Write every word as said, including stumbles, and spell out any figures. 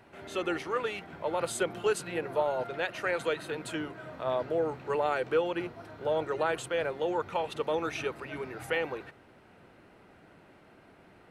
So there's really a lot of simplicity involved, and that translates into uh, more reliability, longer lifespan, and lower cost of ownership for you and your family.